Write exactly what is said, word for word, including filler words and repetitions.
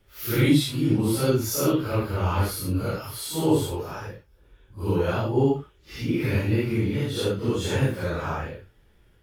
Fridge کی مسلسل کھڑکھڑاہٹ سن کر افسوس ہوتا ہے، گویا وہ ٹھیک رہنے کے لیے جدوجہد کر رہا ہے۔